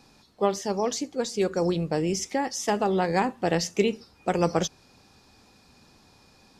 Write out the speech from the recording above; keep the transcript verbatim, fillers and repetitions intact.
Qualsevol situació que ho impedisca s'ha d'al·legar per escrit per la persona.